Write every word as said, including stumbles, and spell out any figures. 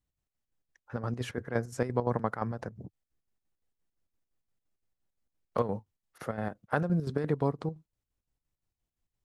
انا ما عنديش فكرة ازاي ببرمج عامة. اه. فانا بالنسبة لي برضو